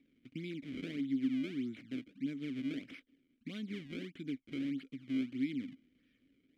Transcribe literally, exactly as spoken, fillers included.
It means to say you will lose, but nevertheless, mind your way to the terms of the agreement.